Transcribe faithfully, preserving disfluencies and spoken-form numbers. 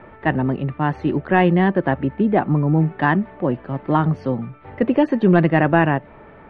karena menginvasi Ukraina tetapi tidak mengumumkan boikot langsung. Ketika sejumlah negara barat